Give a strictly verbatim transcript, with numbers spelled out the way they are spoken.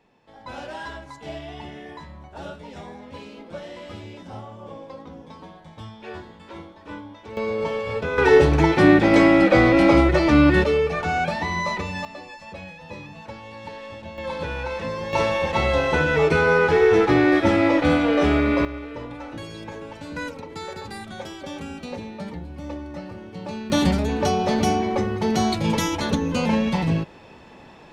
But I'm scared of the only way home.